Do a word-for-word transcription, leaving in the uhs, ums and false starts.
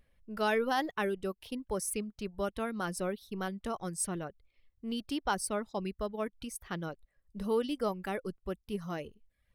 গড়ৱাল আৰু দক্ষিণ পশ্চিম তিব্বতৰ মাজৰ সীমান্ত অঞ্চলত নীতি পাছৰ সমীপৱৰ্তী স্থানত ধৌলিগংগাৰ উৎপত্তি হয়।